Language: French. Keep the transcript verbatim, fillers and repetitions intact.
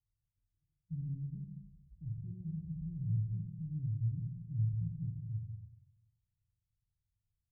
Il est un collaborateur de Toffoli comme précepteur.